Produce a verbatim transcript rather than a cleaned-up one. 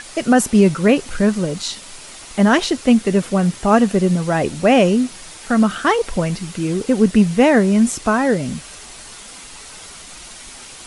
It must be a great privilege, and I should think that if one thought of it in the right way, from a high point of view, it would be very inspiring.